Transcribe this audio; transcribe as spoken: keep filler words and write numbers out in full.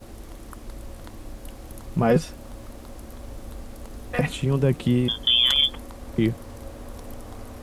Mas pertinho daqui.